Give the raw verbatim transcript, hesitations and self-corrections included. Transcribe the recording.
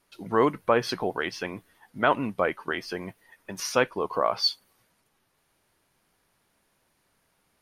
road bicycle racing, mountain bike racing, and cyclo-cross.